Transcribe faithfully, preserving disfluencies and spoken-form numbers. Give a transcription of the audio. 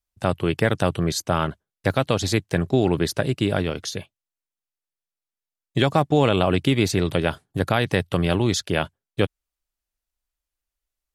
tautui kertautumistaan ja katosi sitten kuuluvista ikiajoiksi. Joka puolella oli kivisiltoja ja kaiteettomia luiskia,